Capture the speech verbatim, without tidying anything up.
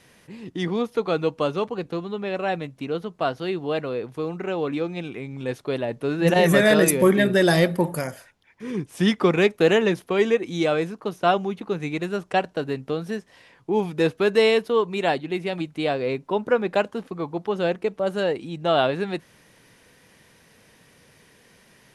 Y justo cuando pasó, porque todo el mundo me agarra de mentiroso, pasó y bueno, eh, fue un rebolión en, en la escuela. Entonces era Ese era demasiado el spoiler divertido. de la época. Sí, correcto, era el spoiler y a veces costaba mucho conseguir esas cartas. Entonces, uff, después de eso, mira, yo le decía a mi tía, eh, cómprame cartas porque ocupo saber qué pasa. Y no, a veces me